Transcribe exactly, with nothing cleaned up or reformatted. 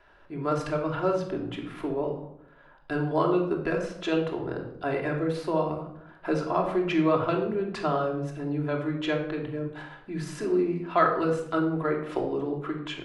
You must have a husband, you fool, and one of the best gentlemen I ever saw has offered you a hundred times, and you have rejected him, you silly, heartless, ungrateful little creature.